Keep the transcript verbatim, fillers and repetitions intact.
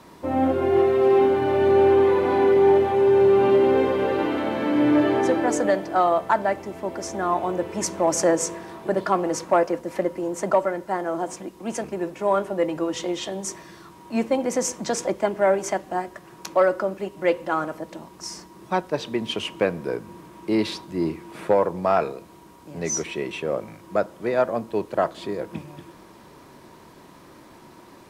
Mister President, uh, I'd like to focus now on the peace process with the Communist Party of the Philippines. The government panel has recently withdrawn from the negotiations. You think this is just a temporary setback or a complete breakdown of the talks? What has been suspended is the formal yes. negotiation. But we are on two tracks here. Mm-hmm.